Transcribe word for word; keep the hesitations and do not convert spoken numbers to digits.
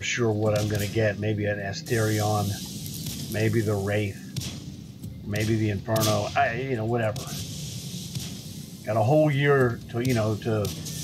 sure what I'm going to get. Maybe an Asterion, maybe the Wraith, maybe the Inferno. I, you know, whatever. Got a whole year to, you know, to